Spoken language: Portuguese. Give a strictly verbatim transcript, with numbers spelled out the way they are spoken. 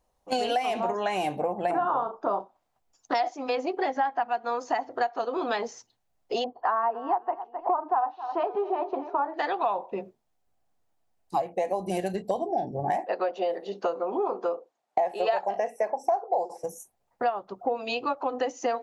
Sim, lembro, lembro, lembro. Pronto. É assim, mesmo empresa tava dando certo pra todo mundo, mas e aí até que quando tava cheio de gente, eles foram e deram golpe. Aí pega o dinheiro de todo mundo, né? Pegou o dinheiro de todo mundo. É, foi o que aconteceu com suas bolsas. Pronto, comigo aconteceu